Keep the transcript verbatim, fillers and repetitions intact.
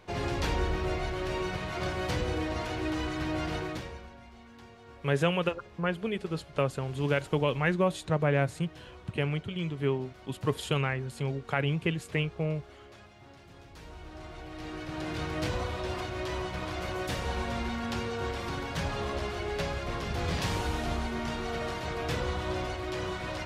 Mas é uma das mais bonitas do hospital, assim, é um dos lugares que eu mais gosto de trabalhar, assim, porque é muito lindo ver o, os profissionais, assim, o carinho que eles têm com...